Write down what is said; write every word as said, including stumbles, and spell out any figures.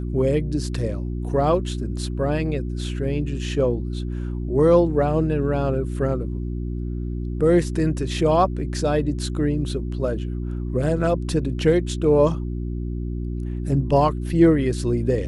wagged his tail, crouched and sprang at the stranger's shoulders, whirled round and round in front of him, burst into sharp, excited screams of pleasure, ran up to the church door, and barked furiously there.